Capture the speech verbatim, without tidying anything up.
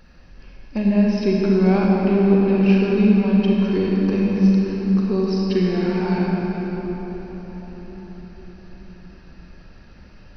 And as they grew up, they would naturally want to create things close to your heart.